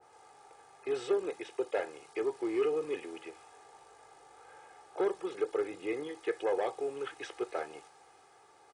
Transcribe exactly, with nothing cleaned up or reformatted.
Из зоны испытаний эвакуированы люди. Корпус для проведения тепловакуумных испытаний.